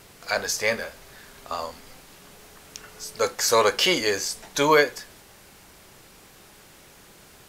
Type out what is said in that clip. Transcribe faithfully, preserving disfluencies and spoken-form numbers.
I understand that. Um, the, so the key is do it